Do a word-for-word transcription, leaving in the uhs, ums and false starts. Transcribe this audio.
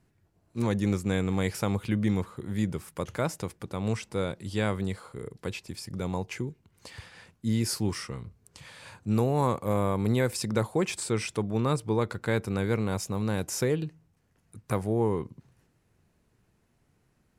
ну, один из, наверное, моих самых любимых видов подкастов, потому что я в них почти всегда молчу и слушаю. Но э, мне всегда хочется, чтобы у нас была какая-то, наверное, основная цель того,